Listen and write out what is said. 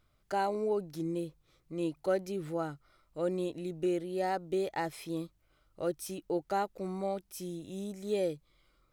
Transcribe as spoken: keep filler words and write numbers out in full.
Congo-Guinée ni Côte d'Ivoire ɔni Liberia be afien ɔti oka kumɔ ti iliɛ